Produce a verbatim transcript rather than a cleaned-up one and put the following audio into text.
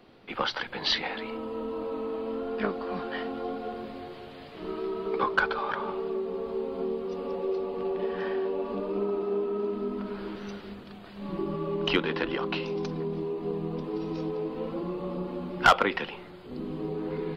I vostri pensieri. O come? Bocca d'oro. Chiudete gli occhi. Apriteli.